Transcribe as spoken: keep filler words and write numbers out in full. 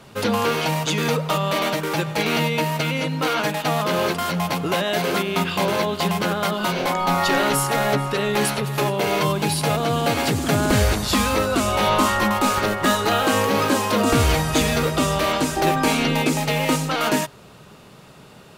You are the beat in my heart. Let me hold you now, just like days before you start to cry. You are my light in the dark. You are the beat in my